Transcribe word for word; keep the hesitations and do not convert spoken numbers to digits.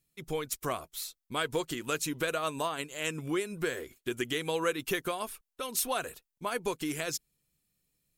Points props. MyBookie lets you bet online and win big. Did the game already kick off? Don't sweat it. MyBookie has